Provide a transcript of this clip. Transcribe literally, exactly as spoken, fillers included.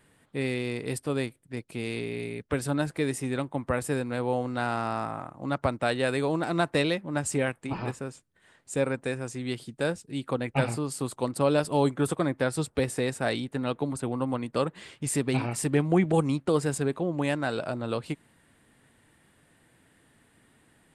eh, esto de, de que personas que decidieron comprarse de nuevo una, una pantalla, digo, una, una tele, una C R T, de Ajá, esas C R Ts así viejitas, y conectar ajá, sus, sus consolas o incluso conectar sus P Cs ahí, tenerlo como segundo monitor, y se ve, ajá. se ve muy bonito, o sea, se ve como muy anal- analógico.